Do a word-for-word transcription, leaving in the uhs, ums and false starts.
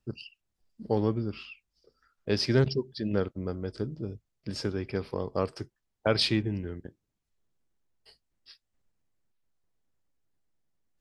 Olabilir. Eskiden çok dinlerdim ben metali de. Lisedeyken falan. Artık her şeyi dinliyorum.